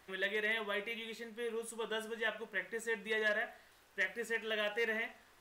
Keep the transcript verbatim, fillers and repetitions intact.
में लगे रहें। वाईटी एजुकेशन पे रोज सुबह दस बजे आपको प्रैक्टिस सेट दिया जा रहा है, प्रैक्टिस सेट लगाते रहें